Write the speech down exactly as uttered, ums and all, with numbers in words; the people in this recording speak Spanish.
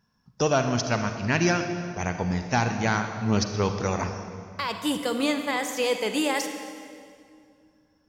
toda nuestra maquinaria para comenzar ya nuestro programa. Aquí comienza Siete Días